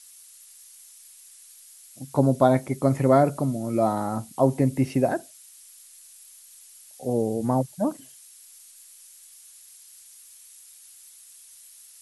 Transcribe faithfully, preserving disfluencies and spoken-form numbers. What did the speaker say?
como para que conservar como la autenticidad o más o menos.